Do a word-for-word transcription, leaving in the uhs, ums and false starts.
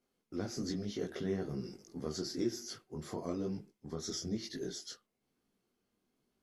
Lassen Sie mich erklären, was es ist und vor allem, was es nicht ist.